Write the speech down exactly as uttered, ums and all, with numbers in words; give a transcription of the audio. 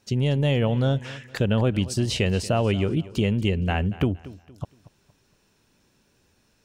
今天的内容呢，可能会比之前的稍微有一点点难度。